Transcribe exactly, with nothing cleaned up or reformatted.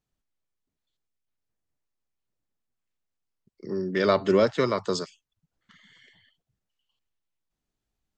بيلعب دلوقتي ولا اعتزل؟